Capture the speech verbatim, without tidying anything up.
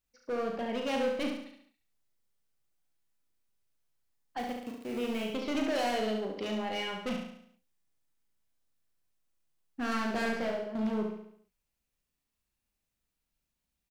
इसको तहरी क्या बोलते हैं? अच्छा खिचड़ी नहीं, खिचड़ी तो यार अलग होती है हमारे यहाँ पे। हाँ दाल चावल हम लोग।